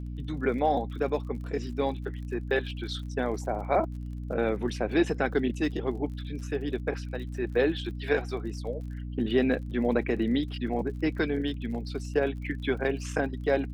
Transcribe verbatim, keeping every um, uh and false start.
doublement, tout d'abord comme président du comité belge de soutien au Sahara. Euh, vous le savez, c'est un comité qui regroupe toute une série de personnalités belges de divers horizons, qu'ils viennent du monde académique, du monde économique, du monde social, culturel, syndical,